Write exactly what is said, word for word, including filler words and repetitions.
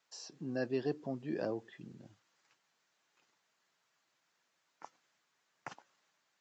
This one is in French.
n'avait répondu à aucune.